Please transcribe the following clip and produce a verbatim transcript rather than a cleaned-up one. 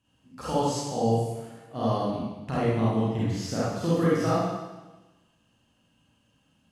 cause of um, Taimamon himself. So for example,